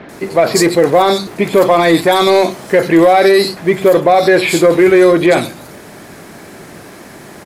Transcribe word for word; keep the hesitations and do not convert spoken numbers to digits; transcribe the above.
Vasile Pârvan, Victor Panaiteanu, Căprioarei, Victor Babeș și Dobrilă Eugen.